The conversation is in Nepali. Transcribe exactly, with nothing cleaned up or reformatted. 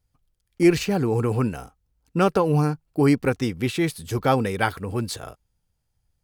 ईर्ष्यालु हुनुहुन्न, न त उहाँ कोहीप्रति विशेष झुकाउ नै राख्नुहुन्छ।